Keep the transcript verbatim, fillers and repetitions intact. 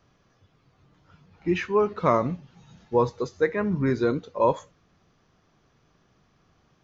Kishvar Khan was the second regent of